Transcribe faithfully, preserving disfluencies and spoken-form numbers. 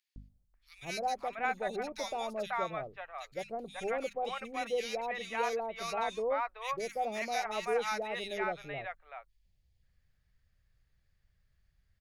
हमरा तखन बहुत तामस चढ़ल जखन फोन पर तीन बेर याद दियौलाक बादो बेकर हमर आदेश याद नहि रखलक।